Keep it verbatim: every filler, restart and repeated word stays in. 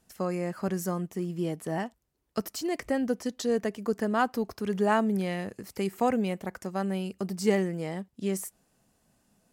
Twoje horyzonty i wiedzę. Odcinek ten dotyczy takiego tematu, który dla mnie w tej formie traktowanej oddzielnie jest